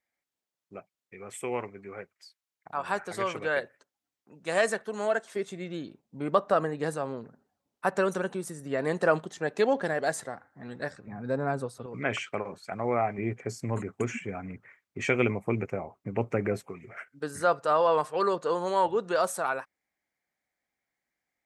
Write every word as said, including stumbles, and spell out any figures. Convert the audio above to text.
لأ، يبقى صور فيديوهات، أو آآ حتى حاجات صور شبه كده. فيديوهات. جهازك طول ما هو راكب في اتش دي دي بيبطأ من الجهاز عمومًا، حتى لو أنت مركب اس اس دي، يعني أنت لو ما كنتش مركبه كان هيبقى أسرع، يعني من الآخر يعني ده اللي أنا عايز أوصله لك. ماشي خلاص، يعني هو يعني إيه، تحس إن هو بيخش يعني يشغّل المفعول بتاعه، يبطّئ الجهاز كلّه. بالضبط، هو مفعوله طول ما هو موجود بيأثّر على